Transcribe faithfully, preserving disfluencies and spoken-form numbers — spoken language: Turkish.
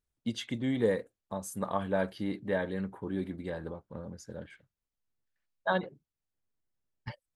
içgüdüyle aslında ahlaki değerlerini koruyor gibi geldi bak bana mesela şu an. Yani